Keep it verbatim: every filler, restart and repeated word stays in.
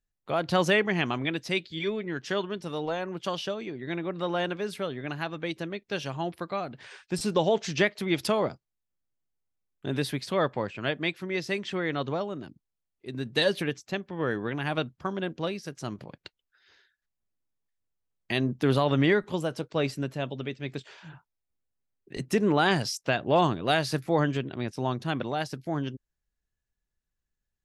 God tells Abraham, I'm going to take you and your children to the land which I'll show you. You're going to go to the land of Israel. You're going to have a Beit HaMikdash, a home for God. This is the whole trajectory of Torah. And this week's Torah portion, right? Make for me a sanctuary and I'll dwell in them. In the desert, it's temporary. We're going to have a permanent place at some point. And there's all the miracles that took place in the temple, the Beit HaMikdash. It didn't last that long. It lasted four hundred. I mean, it's a long time, but it lasted four hundred